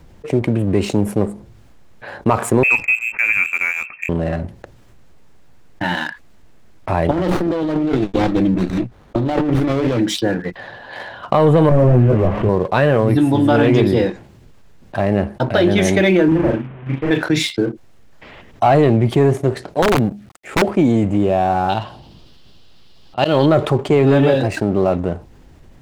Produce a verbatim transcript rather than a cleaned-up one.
Çünkü biz beşinci sınıf maksimum yani. Ha. Aynen. Sonrasında olabilir ya benim dediğim. Onlar bizim eve gelmişlerdi. Aa, o zaman olabilir bak, doğru. Aynen o bizim bundan önceki ev. Aynen. Hatta iki üç kere geldiler. Bir kere kıştı. Aynen, bir keresinde kıştı. Oğlum çok iyiydi ya. Aynen, onlar Tokyo evlerine evet. taşındılardı.